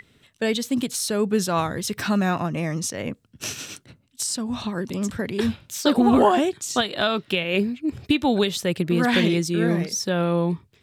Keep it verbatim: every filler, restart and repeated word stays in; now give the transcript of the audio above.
But I just think it's so bizarre to come out on air and say, it's so hard being pretty. It's like, hard. What? Like, okay. People wish they could be as right, pretty as you, right. so...